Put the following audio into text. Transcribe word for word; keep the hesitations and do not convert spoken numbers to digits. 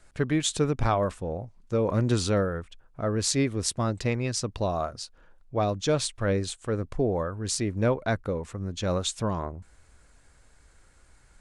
Tributes to the powerful, though undeserved, are received with spontaneous applause, while just praise for the poor receive no echo from the jealous throng.